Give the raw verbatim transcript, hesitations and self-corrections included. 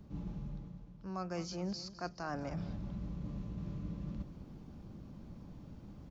магазин с котами